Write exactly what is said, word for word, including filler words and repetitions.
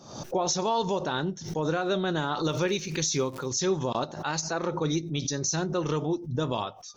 Qualsevol votant podrà demanar la verificació que el seu vot ha estat recollit mitjançant el rebut de vot.